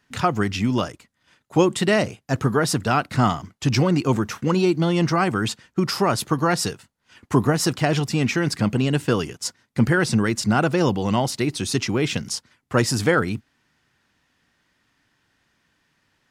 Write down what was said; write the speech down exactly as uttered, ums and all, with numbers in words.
coverage you like. Quote today at Progressive dot com to join the over twenty-eight million drivers who trust Progressive. Progressive Casualty Insurance Company and Affiliates. Comparison rates not available in all states or situations. Prices vary.